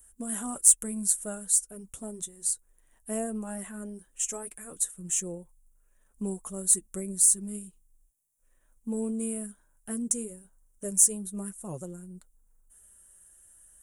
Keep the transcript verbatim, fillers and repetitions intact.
My heart springs first and plunges, ere my hand strike out from shore. More close it brings to me, more near and dear than seems my fatherland.